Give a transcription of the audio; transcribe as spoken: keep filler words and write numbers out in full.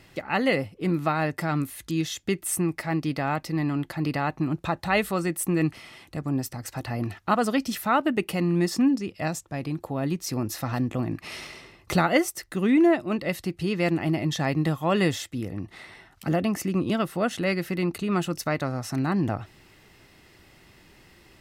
Ja, alle im Wahlkampf, die Spitzenkandidatinnen und Kandidaten und Parteivorsitzenden der Bundestagsparteien. Aber so richtig Farbe bekennen müssen sie erst bei den Koalitionsverhandlungen. Klar ist, Grüne und F D P werden eine entscheidende Rolle spielen. Allerdings liegen ihre Vorschläge für den Klimaschutz weit auseinander.